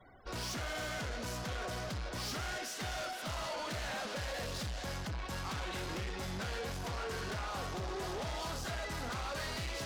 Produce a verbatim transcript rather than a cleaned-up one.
Schönste, schönste Frau der Welt. Ein Himmel voller Rosen habe ich